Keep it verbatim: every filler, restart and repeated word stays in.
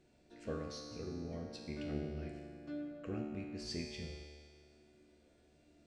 for us the rewards of eternal life. Grant, we beseech you,